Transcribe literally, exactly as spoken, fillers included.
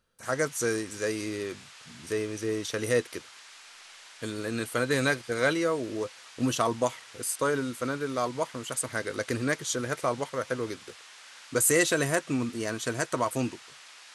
حاجات زي زي زي زي شاليهات كده. ال- لان الفنادق هناك غاليه و... ومش على البحر. ستايل الفنادق اللي على البحر مش احسن حاجه، لكن هناك الشاليهات اللي على البحر حلوه جدا. بس هي شاليهات من... يعني شاليهات تبع فندق.